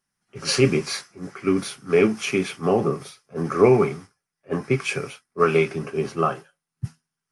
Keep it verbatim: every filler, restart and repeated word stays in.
Exhibits include Meucci's models and drawings and pictures relating to his life.